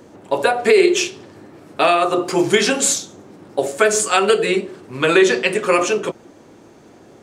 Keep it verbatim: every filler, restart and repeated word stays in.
of that page are the provisions, offences under the Malaysian Anti-Corruption Commission.